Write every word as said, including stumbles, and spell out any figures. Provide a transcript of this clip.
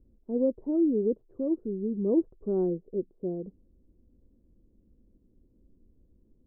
I will tell you which trophy you most prize, it said.